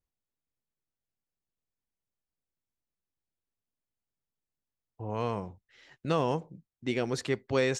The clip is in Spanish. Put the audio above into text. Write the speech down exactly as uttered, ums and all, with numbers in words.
Oh, no, digamos que puede